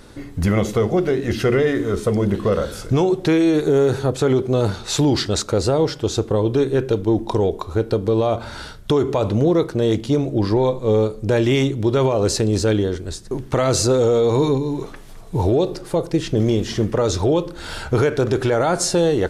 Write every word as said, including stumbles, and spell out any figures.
девяностого года і шырэй самой дэкларацыі. Ну, ты э, абсолютно слушна сказаў, што сапраўды это быў крок. Гэта была той падмурак, на якім ужо э, далей будавалася незалежнасць. Праз э, год, фактычна, менш, чым праз год, гэта дэкларацыя,